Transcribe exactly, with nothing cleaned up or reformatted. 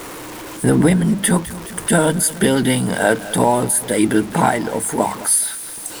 The women took turns building a tall stable pile of rocks.